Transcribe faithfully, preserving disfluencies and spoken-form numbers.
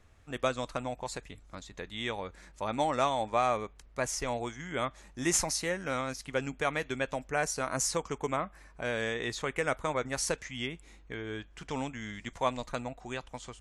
des bases d'entraînement en course à pied, hein, c'est-à-dire euh, vraiment là on va euh, passer en revue hein, l'essentiel, hein, ce qui va nous permettre de mettre en place un, un socle commun euh, et sur lequel après on va venir s'appuyer euh, tout au long du, du programme d'entraînement courir trois cent soixante.